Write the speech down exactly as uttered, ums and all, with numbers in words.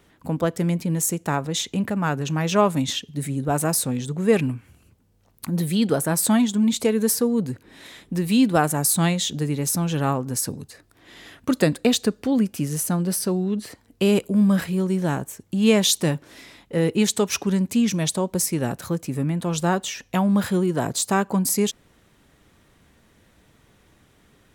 completamente inaceitáveis em camadas mais jovens, devido às ações do governo, devido às ações do Ministério da Saúde, devido às ações da Direção-Geral da Saúde. Portanto, esta politização da saúde é uma realidade e esta, este obscurantismo, esta opacidade relativamente aos dados é uma realidade, está a acontecer.